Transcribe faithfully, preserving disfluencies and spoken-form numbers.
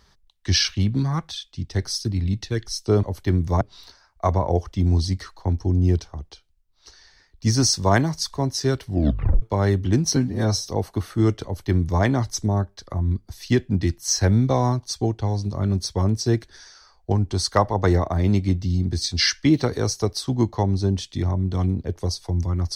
geschrieben hat, die Texte, die Liedtexte auf dem Wein, aber auch die Musik komponiert hat. Dieses Weihnachtskonzert wurde bei Blinzeln erst aufgeführt auf dem Weihnachtsmarkt am vierten Dezember zweitausendeinundzwanzig. Und es gab aber ja einige, die ein bisschen später erst dazugekommen sind. Die haben dann etwas vom Weihnachtskonzert